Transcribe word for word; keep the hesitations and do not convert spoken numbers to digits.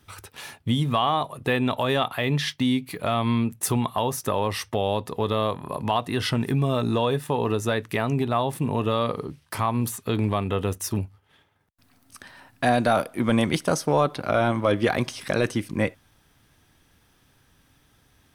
Wie war denn euer Einstieg ähm, zum Ausdauersport? Oder wart ihr schon immer Läufer oder seid gern gelaufen oder kam es irgendwann da dazu? Äh, da übernehme ich das Wort, äh, weil wir eigentlich relativ ne-